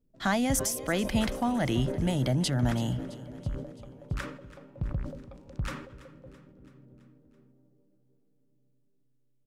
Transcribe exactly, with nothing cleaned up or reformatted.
Highest spray paint quality made in Germany.